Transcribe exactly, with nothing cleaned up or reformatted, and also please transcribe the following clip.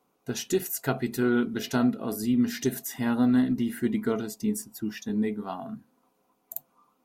Das Stiftskapitel bestand aus sieben Stiftsherren, die für die Gottesdienste zuständig waren.